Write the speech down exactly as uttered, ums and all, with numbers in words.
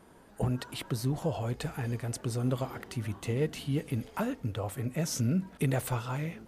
Und ich besuche heute eine ganz besondere Aktivität hier in Altendorf in Essen in der Pfarrei